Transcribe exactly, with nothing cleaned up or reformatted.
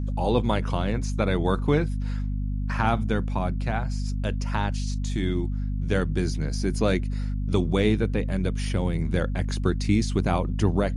all of my clients that I work with have their podcasts attached to their business. It's like the way that they end up showing their expertise without direct